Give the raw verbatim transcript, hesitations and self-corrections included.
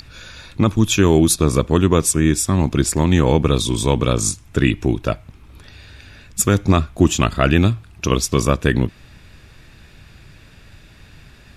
Napućio usta za poljubac i samo prislonio obraz uz obraz tri puta. Cvetna kućna haljina, čvrsto zategnut